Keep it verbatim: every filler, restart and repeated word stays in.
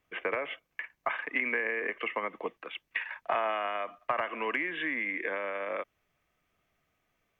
αριστεράς είναι εκτός πραγματικότητας. Α, παραγνωρίζει α,